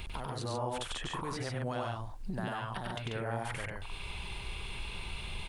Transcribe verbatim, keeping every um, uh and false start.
I resolved to quiz him well, now and hereafter.